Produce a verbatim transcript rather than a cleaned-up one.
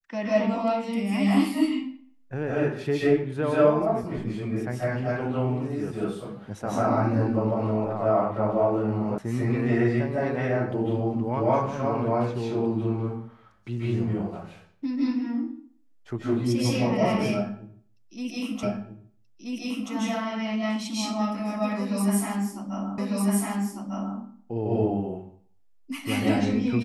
Garip olabilir yani. Evet, Evet, şey de şey güzel güzel olmaz olmaz mıydı mıydı şimdi? şimdi? Sen Sen kendi kendi doğumunu doğumunu izliyorsun. izliyorsun. Mesela Mesela annen, annen, baban baban orada, orada, akrabaların akrabaların orada. orada. Senin Senin gelecekten gelecekten gelen gelen o doğum, doğum, doğan doğan şu an şu an doğan doğan kişi kişi olduğunu olduğunu bilmiyorlar. bilmiyorlar. Hı hı. Çok Çok ilginç Şey ilginç mi olmaz mı? hani ilk kuca ilk kucağına verilen kişi muhakkak vardır, yoksa sensin falan. Yoksa sensin falan. O Oo. Yani Çok çok